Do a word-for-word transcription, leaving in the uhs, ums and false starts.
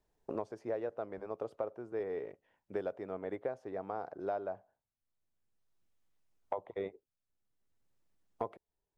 No sé si haya también en otras partes de, de Latinoamérica, se llama Lala. Ok, ok.